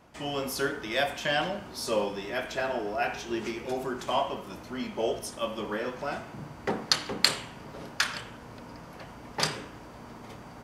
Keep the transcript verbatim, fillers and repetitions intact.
We'll insert the F channel, so the F channel will actually be over top of the three bolts of the rail clamp.